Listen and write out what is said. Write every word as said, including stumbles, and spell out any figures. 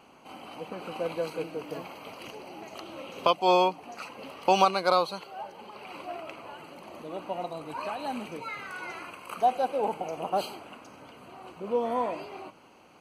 पप्पू पो मार्ने कराउँछ पकड